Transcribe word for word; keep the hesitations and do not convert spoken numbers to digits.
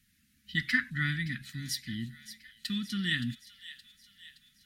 He kept driving at full speed, totally and